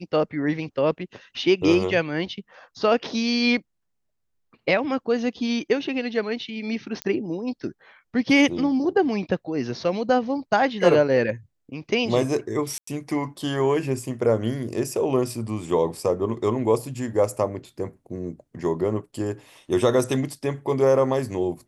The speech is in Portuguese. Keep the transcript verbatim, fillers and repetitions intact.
top, Riven top, cheguei em Aham. diamante, só que é uma coisa que eu cheguei no diamante e me frustrei muito, porque não Sim. muda muita coisa, só muda a vontade da Cara, galera, entende? mas eu sinto que hoje, assim, pra mim, esse é o lance dos jogos, sabe? Eu não, eu não gosto de gastar muito tempo com, jogando, porque eu já gastei muito tempo quando eu era mais novo.